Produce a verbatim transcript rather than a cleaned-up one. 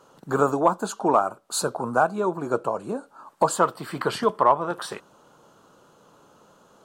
Graduat escolar, secundària obligatòria o certificació prova d'accés.